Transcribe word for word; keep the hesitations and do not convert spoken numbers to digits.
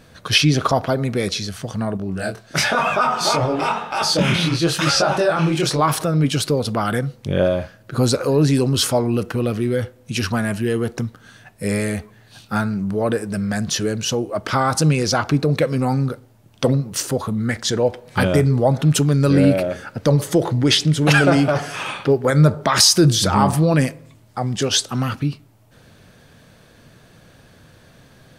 Because she's a cop, like me bitch, she's a fucking horrible red. so so she just, we sat there and we just laughed and we just thought about him. Yeah. Because all he done was follow Liverpool everywhere. He just went everywhere with them. Uh, and what it meant to him. So a part of me is happy, don't get me wrong. Don't fucking mix it up. Yeah. I didn't want them to win the yeah. league. I don't fucking wish them to win the league. But when the bastards mm-hmm. have won it, I'm just, I'm happy.